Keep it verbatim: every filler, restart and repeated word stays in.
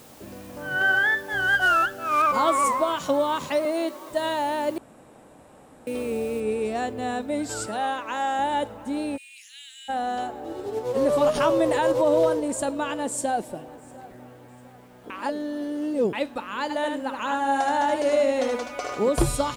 أصبح واحد تاني أنا مش هعديها. اللي فرحان من قلبه هو اللي يسمعنا السقفة. علو عيب على العايب والصح